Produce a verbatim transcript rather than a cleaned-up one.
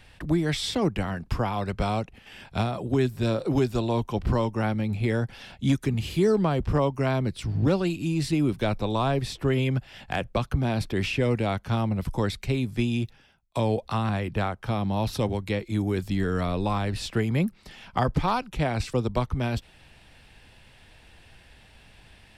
we are so darn proud about uh, with the with the local programming here. You can hear my program. It's really easy. We've got the live stream at buckmaster show dot com, and of course K V O I dot com also will get you with your uh, live streaming. Our podcast for the Buckmaster